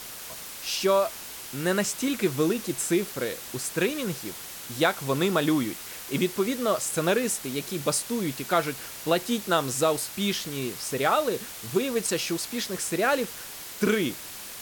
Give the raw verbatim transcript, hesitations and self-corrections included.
що не настільки великі цифри у стримінгів, як вони малюють. І, відповідно, сценаристи, які бастують і кажуть, платіть нам за успішні серіали, виявиться, що успішних серіалів три.